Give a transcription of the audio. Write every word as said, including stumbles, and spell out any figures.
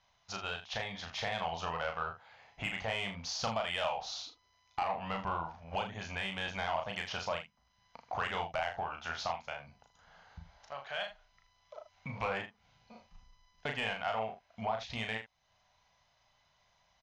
of the change of channels or whatever, he became somebody else. I don't remember what his name is now. I think it's just like Grego backwards or something. Okay. But again, I don't watch T N A